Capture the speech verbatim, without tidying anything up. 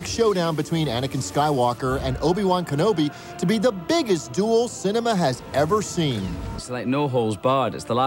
showdown between Anakin Skywalker and Obi-Wan Kenobi to be the biggest duel cinema has ever seen. It's like no holds barred. It's the last